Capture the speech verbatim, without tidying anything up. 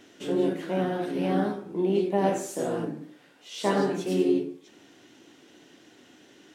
Je ne crains rien ni personne. Shanti.